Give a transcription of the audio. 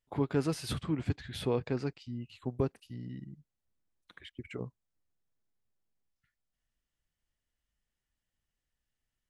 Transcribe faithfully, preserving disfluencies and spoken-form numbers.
Kwakaza, c'est surtout le fait que ce soit Akaza qui, qui combatte qui... que je kiffe, tu vois.